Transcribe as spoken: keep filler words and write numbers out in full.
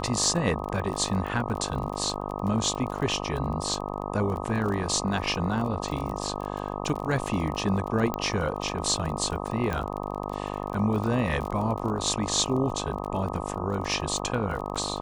It is said that its inhabitants, mostly Christians, though of various nationalities, took refuge in the great church of Saint Sophia, and were there barbarously slaughtered by the ferocious Turks.